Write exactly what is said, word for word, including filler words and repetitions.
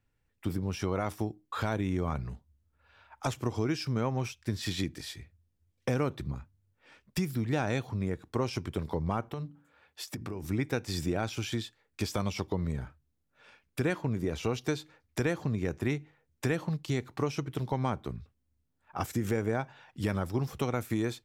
του δημοσιογράφου Χάρη Ιωάννου. Ας προχωρήσουμε όμως την συζήτηση. Ερώτημα. Τι δουλειά έχουν οι εκπρόσωποι των κομμάτων στην προβλήτα της διάσωσης και στα νοσοκομεία? Τρέχουν οι διασώστες, τρέχουν οι γιατροί, τρέχουν και οι εκπρόσωποι των κομμάτων. Αυτοί βέβαια για να βγουν φωτογραφίες